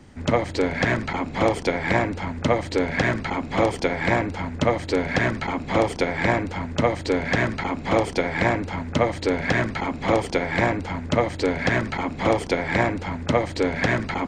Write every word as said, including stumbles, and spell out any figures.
Puff the hand pump, puff the hand pump, puff the hand pump, puff the hand pump, puff the hand pump, puff the hand pump, puff the hand pump, puff the hand pump, puff the hand pump, puff the hand pump, puff the hand pump, puff the hand pump, puff the hand pump.